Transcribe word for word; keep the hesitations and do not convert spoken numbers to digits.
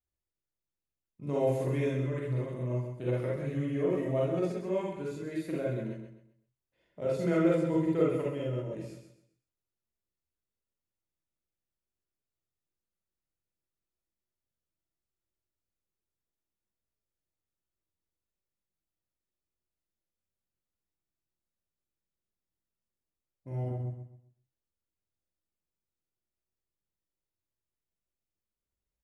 No, Forbidden Memory no lo conozco. Y las cartas de Yu-Gi-Oh! Igual no las he probado, pero sí he visto el anime. A ver si me hablas un poquito del Forbidden Memories. Oh,